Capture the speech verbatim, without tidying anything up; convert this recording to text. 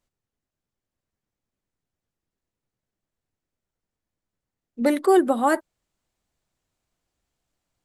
बिल्कुल बहुत।